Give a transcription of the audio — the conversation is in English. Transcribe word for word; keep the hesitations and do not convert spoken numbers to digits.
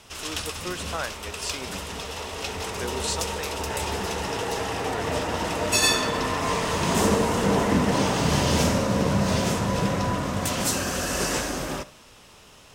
It was the first time he had seen me. There was something